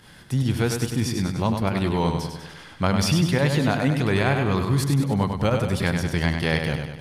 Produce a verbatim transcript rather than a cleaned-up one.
die gevestigd is in het land waar je woont. Maar misschien krijg je na enkele jaren wel goesting om ook buiten de grenzen te gaan kijken.